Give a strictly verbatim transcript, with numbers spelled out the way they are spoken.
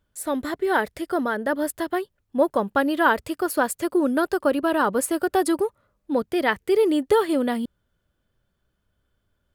ସମ୍ଭାବ୍ୟ ଆର୍ଥିକ ମାନ୍ଦାବସ୍ଥା ପାଇଁ ମୋ କମ୍ପାନୀର ଆର୍ଥିକ ସ୍ୱାସ୍ଥ୍ୟକୁ ଉନ୍ନତ କରିବାର ଆବଶ୍ୟକତା ଯୋଗୁଁ ମୋତେ ରାତିରେ ନିଦ ହେଉନାହିଁ।